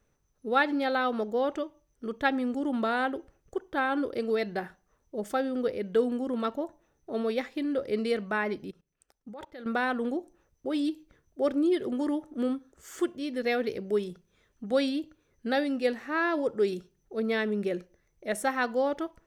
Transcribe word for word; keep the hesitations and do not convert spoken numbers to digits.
waadi nyalawma goto ndu tami nguru mbaalu kuttaandu e ngu wedda o fawi ngu e dow nguru makko omo yahindo e nder baali ɗi bortel mbaalu ngu ɓoyi ɓorniiɗo nguru mum fuɗɗiide rewde e boyi boyi nawi ngel haa woɗɗoyi o ñaami ngel e saha gooto